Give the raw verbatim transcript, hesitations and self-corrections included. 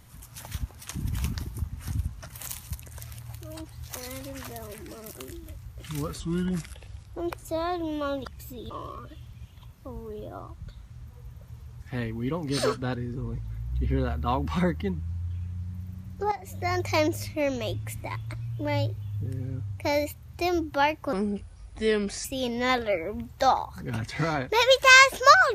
I'm sad about Mommy. What, sweetie? I'm sad Mommy's on. Hurry up. Hey, we don't give up that easily. Do you hear that dog barking? But sometimes her makes that, right? Yeah. Because them bark when them see another dog. That's right. Maybe that's Mom.